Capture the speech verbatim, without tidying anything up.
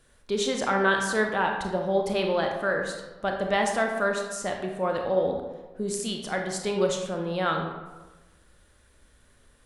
Dishes are not served up to the whole table at first, but the best are first set before the old, whose seats are distinguished from the young.